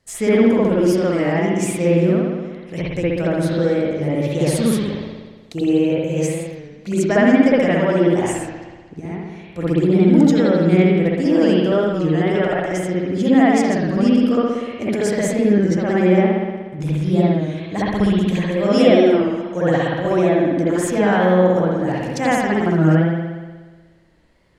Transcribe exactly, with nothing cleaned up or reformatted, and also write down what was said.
ser un compromiso real y serio respecto al uso de la energía sucia, que es principalmente el carbón y el gas, ¿ya? Porque tienen mucho dinero invertido y todo millonario, aparte de ser millonario, es político, entonces así de esa manera desvían las políticas del gobierno, o las apoyan demasiado, o las rechazan cuando no